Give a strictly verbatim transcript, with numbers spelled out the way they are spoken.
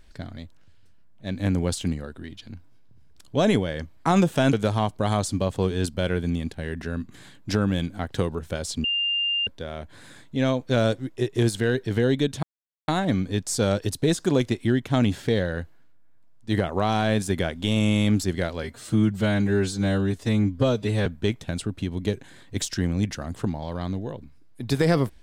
County and, and the Western New York region. Well, anyway, on the fence, the Hofbrauhaus in Buffalo is better than the entire Germ- German Oktoberfest. And, but, uh, you know, uh, it, it was very a very good time. It's uh, it's basically like the Erie County Fair. They got rides, they got games, they've got like food vendors and everything, but they have big tents where people get extremely drunk from all around the world. Do they have a